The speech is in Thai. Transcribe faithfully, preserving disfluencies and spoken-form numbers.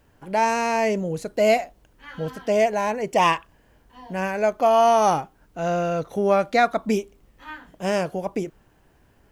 ได้หมูสะเต๊ะหมูสะเต๊ะร้านไอจ่านะแล้วก็เอ่อครัวแก้วกะปิอ่าครัวกะปิ